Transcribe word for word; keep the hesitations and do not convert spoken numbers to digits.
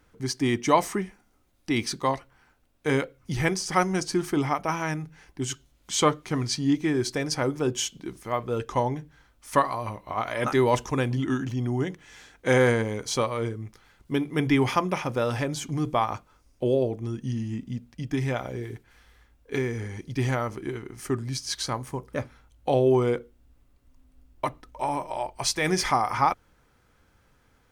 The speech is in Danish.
Hvis det er Joffrey, det er ikke så godt. Øh, I hans samme tilfælde har, der har han, det er så, så kan man sige ikke, Stannis har jo ikke været, været konge før, og er, det er jo også kun en lille ø lige nu, ikke? Øh, så, øh, men, men det er jo ham, der har været hans umiddelbare overordnet i, i, i det her, øh, øh, i det her øh, feudalistiske samfund. Ja. Og, øh, og, og, og Stannis har, har